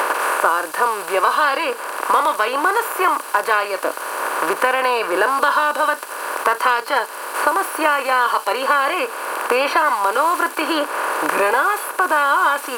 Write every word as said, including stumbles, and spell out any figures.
सार्धं व्यवहारे मम वैमनस्यम् अजायत। वितरणे विलम्बः अभवत्, तथा च समस्यायाः परिहारे तेषां मनोवृत्तिः घृणास्पदा आसीत्।